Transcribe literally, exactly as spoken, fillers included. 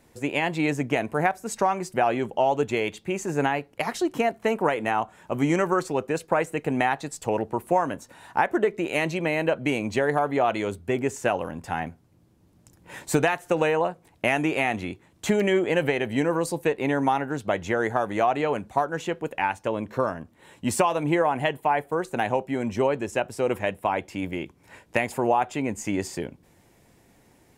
The Angie is, again, perhaps the strongest value of all the J H pieces, and I actually can't think right now of a Universal at this price that can match its total performance. I predict the Angie may end up being Jerry Harvey Audio's biggest seller in time. So that's the Layla and the Angie, two new innovative Universal Fit in-ear monitors by Jerry Harvey Audio in partnership with Astel and Kern. You saw them here on HeadFi First, and I hope you enjoyed this episode of HeadFi T V. Thanks for watching, and see you soon.